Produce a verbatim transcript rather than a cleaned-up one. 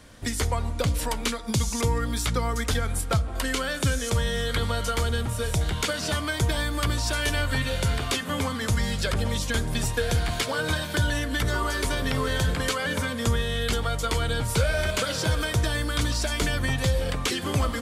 This fun top from nothing to glory, my story can't stop me ways anyway, no matter what them say. Pressure make time when me shine every day. Even when me weak, I give me strength to stay. One life and leave me go rise anyway, me rise anyway, no matter what them say. Pressure make time when me shine every day. Even when me